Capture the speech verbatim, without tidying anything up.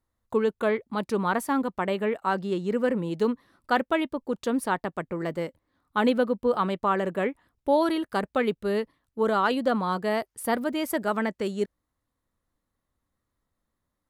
குழுக்கள் மற்றும் அரசாங்கப் படைகள் ஆகிய இருவர் மீதும் கற்பழிப்புக் குற்றம் சாட்டப்பட்டுள்ளது. அணிவகுப்பு அமைப்பாளர்கள் போரில் கற்பழிப்பு ஒரு ஆயுதமாக சர்வதேச கவனத்தை ஈர்த்தது.